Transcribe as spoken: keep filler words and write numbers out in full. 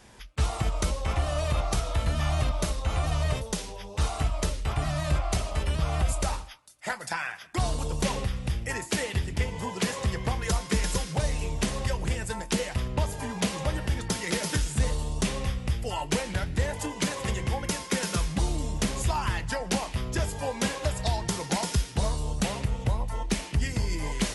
Stop. Hammer time. Go with the flow. It is said if you can't groove the list, then you probably are dead. So wave your hands in the air. Bust a few moves. Run your fingers through your hair. This is it. For a winner, dance to this, and you're gonna get there. The move. Slide your rump. Just for a minute. Let's all do the bump. Bump, bump, bump. Yeah.